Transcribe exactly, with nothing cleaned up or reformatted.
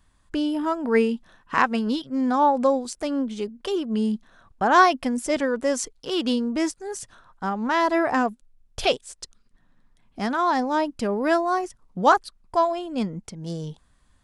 be hungry, having eaten all those things you gave me, but I consider this eating business a matter of taste, and I like to realize what's going into me.